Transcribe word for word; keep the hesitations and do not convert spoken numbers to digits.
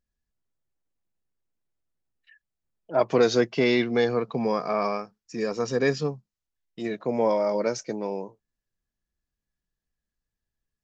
Ah, por eso hay que ir mejor como a, si vas a hacer eso, ir como a horas que no,